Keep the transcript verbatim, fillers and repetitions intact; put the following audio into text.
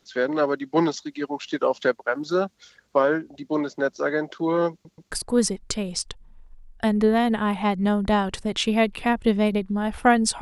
werden. Aber die Bundesregierung steht auf der Bremse, weil die Bundesnetzagentur... Exquisite taste. And then I had no doubt that she had captivated my friend's